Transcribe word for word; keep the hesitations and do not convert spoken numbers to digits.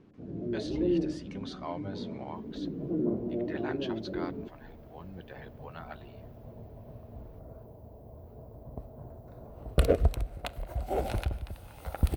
Östlich des Siedlungsraumes Morges liegt der Landschaftsgarten von Hellbrunn mit der Hellbrunner Allee.